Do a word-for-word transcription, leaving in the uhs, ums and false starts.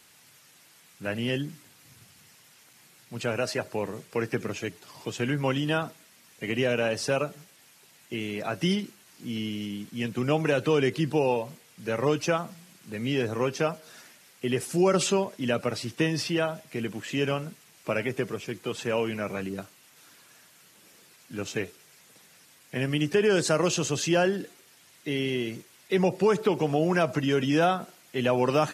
Daniel, muchas gracias por, por este proyecto. José Luis Molina, te quería agradecer eh, a ti y, y en tu nombre a todo el equipo de Rocha, de Mides de Rocha, el esfuerzo y la persistencia que le pusieron para que este proyecto sea hoy una realidad. Lo sé. En el Ministerio de Desarrollo Social eh, hemos puesto como una prioridad el abordaje